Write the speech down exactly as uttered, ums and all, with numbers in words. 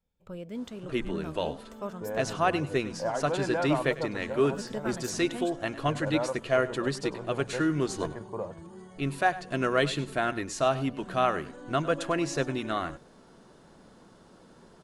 people involved, as hiding things, such as a defect in their goods, is deceitful and contradicts the characteristic of a true Muslim. In fact, a narration found in Sahih Bukhari, number twenty seventy-nine,